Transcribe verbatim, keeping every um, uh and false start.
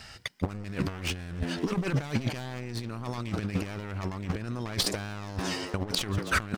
one minute version. A little bit about you guys, you know, how long you've been together, how long you've been in the lifestyle, and what's your current